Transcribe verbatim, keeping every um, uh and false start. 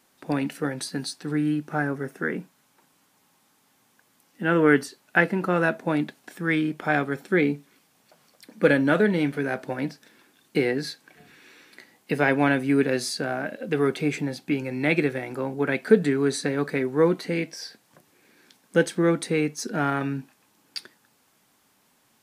point, for instance, three pi over three. In other words, I can call that point three pi over three, but another name for that point is, if I want to view it as uh, the rotation as being a negative angle, what I could do is say, okay, rotate, let's rotate um,